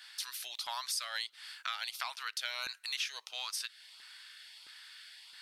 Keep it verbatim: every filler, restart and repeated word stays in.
from full time, sorry, uh, and he failed to return. Initial reports